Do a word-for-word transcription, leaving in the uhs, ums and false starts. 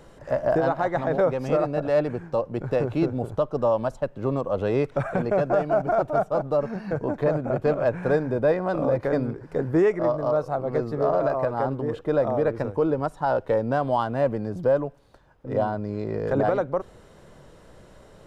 كده حاجه حلوه. جماهير النادي الاهلي بالتاكيد مفتقده مسحه جونيور اجاييه اللي كانت دايما بتتصدر وكانت بتبقى ترند دايما، لكن كان بيجري من المسحه ما كانش اه لا كان عنده مشكله كبيره. كان كل مسحه كانها معاناه بالنسبه له يعني. خلي بالك برضه